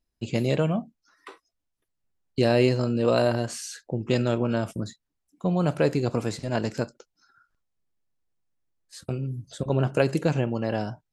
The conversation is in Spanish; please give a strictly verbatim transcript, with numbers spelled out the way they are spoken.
ingeniero, ¿no? Y ahí es donde vas cumpliendo alguna función. Como unas prácticas profesionales, exacto. Son, son como unas prácticas remuneradas.